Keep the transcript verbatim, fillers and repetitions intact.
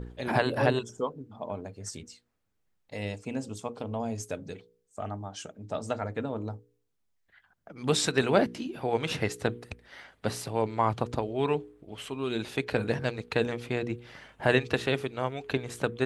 هل الاي اي هل الشغل هقول لك يا سيدي. آه في ناس بتفكر ان هو هيستبدله، فانا مش، انت قصدك على كده ولا؟ بص دلوقتي هو مش هيستبدل، بس هو مع تطوره وصوله للفكرة اللي احنا بنتكلم فيها دي، هل انت شايف ان هو ممكن يستبدل؟